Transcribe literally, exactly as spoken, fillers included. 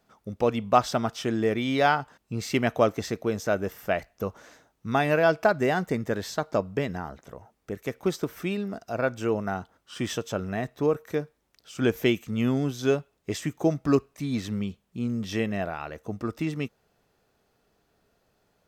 un po' di bassa macelleria insieme a qualche sequenza ad effetto, ma in realtà De Hunt è interessato a ben altro, perché questo film ragiona sui social network, sulle fake news e sui complottismi in generale, complottismi